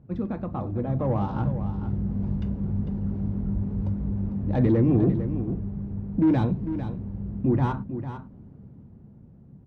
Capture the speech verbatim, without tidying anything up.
มาช่วยแพ็คกระเป๋าก็ได้ปะวะอ่ะเดี๋ยวเลี้ยงหมูดูหนังดูหนังหมูทะหมูทะ